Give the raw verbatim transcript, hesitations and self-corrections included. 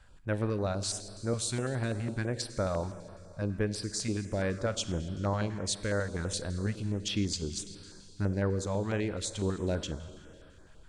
Nevertheless, no sooner had he been expelled, and been succeeded by a Dutchman gnawing asparagus and reeking of cheeses, than there was already a Stuart legend.